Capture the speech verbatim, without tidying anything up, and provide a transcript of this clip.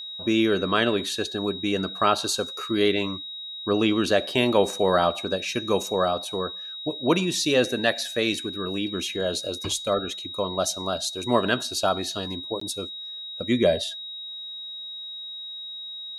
B or the minor league system would be in the process of creating relievers that can go four outs or that should go four outs? Or what, what do you see as the next phase with relievers here as, as the starters keep going less and less? There's more of an emphasis, obviously, on the importance of, of you guys.